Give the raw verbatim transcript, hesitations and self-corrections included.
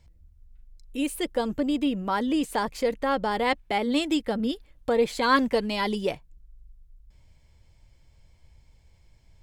इस कंपनी दी माली साक्षरता बारै पैह्लें दी कमी परेशान करने आह्‌ली ऐ।